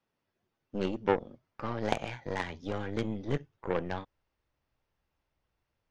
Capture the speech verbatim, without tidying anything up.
Nghĩ bụng có lẽ là do linh lực của nó.